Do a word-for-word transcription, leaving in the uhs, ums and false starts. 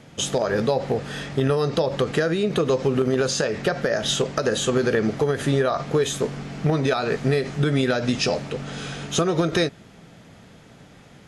storia, dopo il novantotto che ha vinto, dopo il duemilasei che ha perso, adesso vedremo come finirà questo mondiale nel duemiladiciotto. Sono contento